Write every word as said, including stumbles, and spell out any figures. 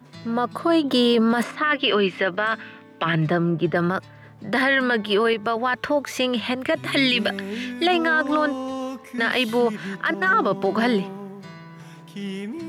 ꯃꯈꯣꯏꯒꯤ ꯃꯁꯥꯒꯤ ꯑꯣꯏꯖꯕ ꯄꯥꯟꯗꯝꯒꯤꯗꯃꯛ ꯙꯔꯃꯒꯤ ꯑꯣꯏꯕ ꯋꯥꯊꯣꯛꯁꯤꯡ ꯍꯦꯟꯒꯠꯍꯜꯂꯤꯕ ꯂꯩꯉꯥꯛꯂꯣꯟꯅ ꯑꯩꯕꯨ ꯑꯅꯥꯕ ꯄꯣꯛꯍꯜꯂꯤ꯫